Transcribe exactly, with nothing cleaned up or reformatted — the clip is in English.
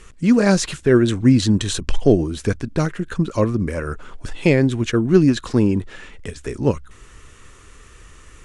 You ask if there is reason to suppose that the doctor comes out of the matter with hands which are really as clean as they look.